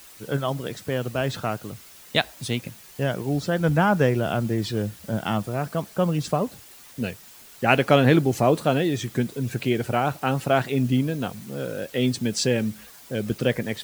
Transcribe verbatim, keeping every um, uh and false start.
een andere expert erbij schakelen. Ja, zeker. Ja, Roel, zijn er nadelen aan deze uh, aanvraag? Kan, kan er iets fout? Nee. Ja, er kan een heleboel fout gaan. Hè? Dus je kunt een verkeerde vraag, aanvraag indienen. Nou, uh, eens met Sam, uh, betrek een expert